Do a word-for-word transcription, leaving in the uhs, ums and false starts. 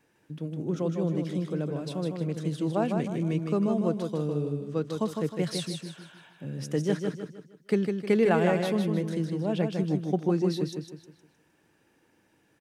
Donc aujourd'hui, on décrit une collaboration avec les maîtrises d'ouvrage, mais, mais comment votre, votre offre est perçue ? euh, C'est-à-dire, que, quelle, quelle est la réaction d'une maîtrise d'ouvrage à qui vous proposez ce